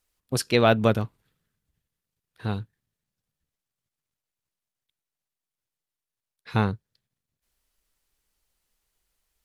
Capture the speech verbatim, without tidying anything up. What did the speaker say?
उसके बाद बताओ। हाँ। हाँ।